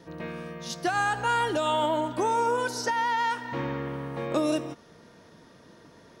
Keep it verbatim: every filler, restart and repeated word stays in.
Je donne ma langue au cerf.